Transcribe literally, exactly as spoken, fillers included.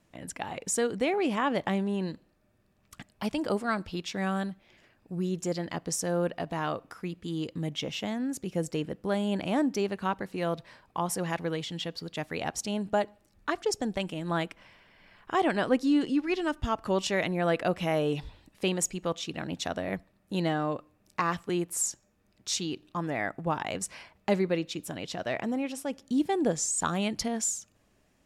guy. So there we have it. I mean, I think over on Patreon, we did an episode about creepy magicians because David Blaine and David Copperfield also had relationships with Jeffrey Epstein. But I've just been thinking, like, I don't know, like you, you read enough pop culture and you're like, okay, famous people cheat on each other. You know, athletes cheat on their wives. Everybody cheats on each other. And then you're just like, even the scientists